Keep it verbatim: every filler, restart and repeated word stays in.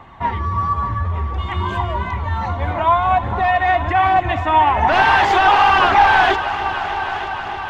इमरान तेरे जान निशान